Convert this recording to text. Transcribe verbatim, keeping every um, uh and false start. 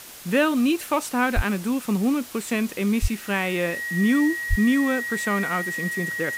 Wel niet vasthouden aan het doel van honderd procent emissievrije nieuw, nieuwe personenauto's in twintig dertig.